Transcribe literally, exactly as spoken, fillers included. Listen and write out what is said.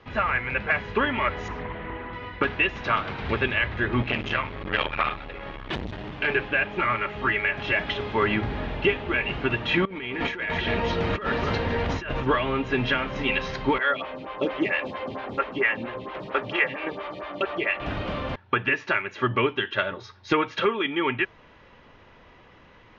time in the past three months. But this time, with an actor who can jump real high. And if that's not enough free match action for you, get ready for the two main attractions. First, Seth Rollins and John Cena square up. Again, again, again, again. But this time it's for both their titles, so it's totally new and different.